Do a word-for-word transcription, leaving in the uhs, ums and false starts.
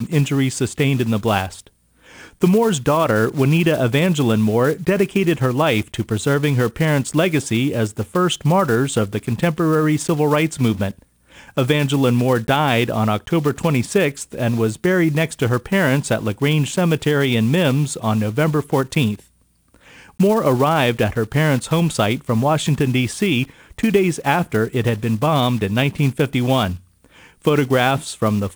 injuries sustained in the blast. The Moore's daughter, Juanita Evangeline Moore, dedicated her life to preserving her parents' legacy as the first martyrs of the contemporary civil rights movement. Evangeline Moore died on October twenty-sixth and was buried next to her parents at LaGrange Cemetery in Mims on November fourteenth. Moore arrived at her parents' home site from Washington, D C two days after it had been bombed in nineteen fifty-one. Photographs from the